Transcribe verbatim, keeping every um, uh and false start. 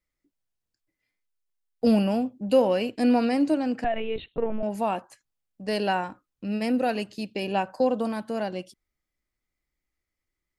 Unu, doi, în momentul în care ești promovat de la membru al echipei la coordonator al echipei,